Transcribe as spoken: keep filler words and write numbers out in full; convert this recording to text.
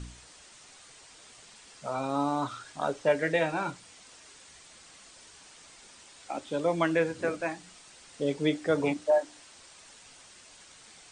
आ, आज सैटरडे है ना। आ, चलो मंडे से चलते हैं, एक वीक का घूम के आए।